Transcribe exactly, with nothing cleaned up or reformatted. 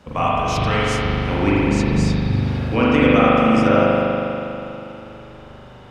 about the strengths and weaknesses. One thing about these uh,